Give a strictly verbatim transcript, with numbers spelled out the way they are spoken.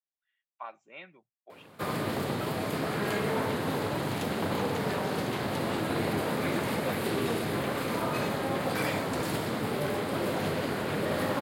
fazendo, poxa,